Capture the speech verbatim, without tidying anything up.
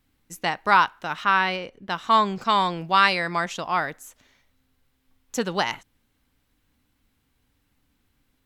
that brought the high, the Hong Kong wire martial arts to the West.